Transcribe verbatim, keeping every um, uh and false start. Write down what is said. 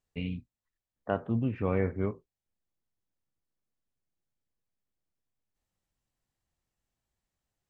Ei, tá tudo jóia, viu?